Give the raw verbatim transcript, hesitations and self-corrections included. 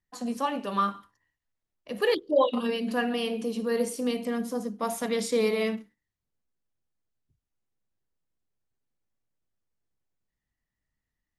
faccio di solito, ma eppure il tonno eventualmente ci potresti mettere, non so se possa piacere.